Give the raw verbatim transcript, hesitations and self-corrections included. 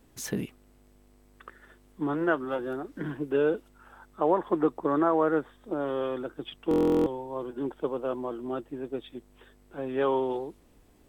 سوي من عبد الله جان د اول خو د کورونا وایرس لکه چې ټول اوریدونکو ته به دا معلومات دي ځکه چې یو